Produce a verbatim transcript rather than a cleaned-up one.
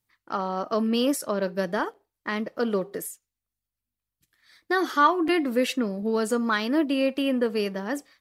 uh, a mace or a gada, and a lotus. Now, how did Vishnu, who was a minor deity in the Vedas,